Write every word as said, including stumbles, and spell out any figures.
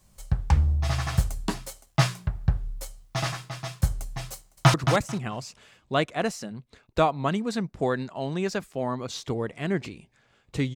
Westinghouse, like Edison, thought money was important only as a form of stored energy. To